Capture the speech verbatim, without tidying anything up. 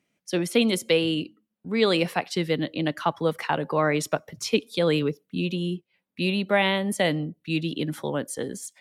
So we've seen this be really effective in, in a couple of categories, but particularly with beauty, beauty brands and beauty influencers.